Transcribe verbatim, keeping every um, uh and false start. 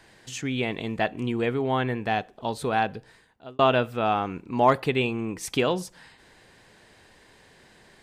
industry and, and that knew everyone and that also had a lot of um, marketing skills.